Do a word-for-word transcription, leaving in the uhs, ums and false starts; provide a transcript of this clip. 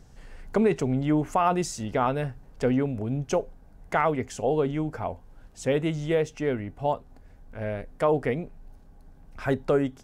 咁你仲要花啲時間咧，就要滿足交易所嘅要求，寫啲 E S G 嘅 report， 誒、呃、究竟係對